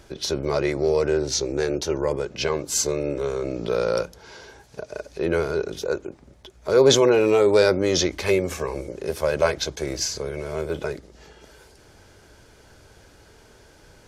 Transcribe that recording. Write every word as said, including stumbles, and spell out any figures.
to Muddy Waters, and then to Robert Johnson, and uh, you know, I always wanted to know where music came from if I liked a piece. So, you know, I would like